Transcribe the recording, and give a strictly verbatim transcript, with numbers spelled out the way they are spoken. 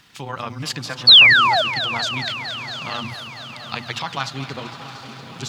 for a misconception I probably left with people last week. Um, I, I talked last week about the